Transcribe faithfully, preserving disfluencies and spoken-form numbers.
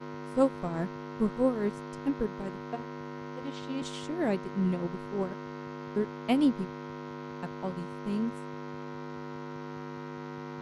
so far, her horror is tempered by the fact that she is sure I didn't know before, or any people have all these things.